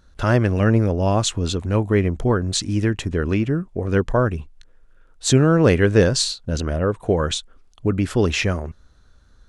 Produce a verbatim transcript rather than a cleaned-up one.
Time in learning the loss was of no great importance either to their leader or their party. Sooner or later this, as a matter of course, would be fully shown.